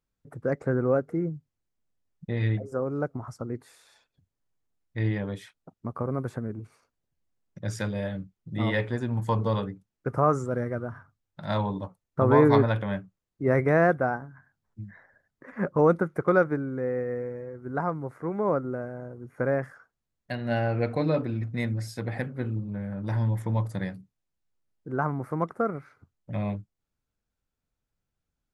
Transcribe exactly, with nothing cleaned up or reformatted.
كانت أكلة دلوقتي. ايه هي؟ عايز أقول لك ما حصلتش. ايه يا باشا؟ مكرونة بشاميل. يا سلام، دي اه. اكلتي المفضله دي. بتهزر يا جدع. اه والله، انا طب بعرف ايه بت... اعملها كمان. يا جدع. هو انت بتاكلها بال باللحمة المفرومة ولا بالفراخ؟ انا باكلها بالاتنين، بس بحب اللحمه المفرومه اكتر يعني. اللحمة المفرومة أكتر. اه.